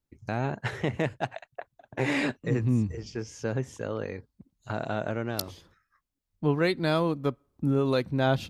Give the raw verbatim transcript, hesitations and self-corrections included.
That it's Mm-hmm. it's just so silly. I, I I don't know. Well, right now the the like national